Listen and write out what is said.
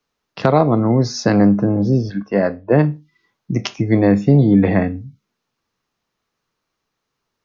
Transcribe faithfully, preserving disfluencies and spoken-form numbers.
Kraḍ n wussan n temsizzelt i iɛeddan deg tegnatin yelhan.